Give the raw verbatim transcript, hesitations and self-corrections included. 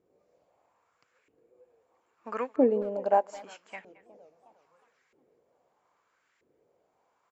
группа ленинград сиськи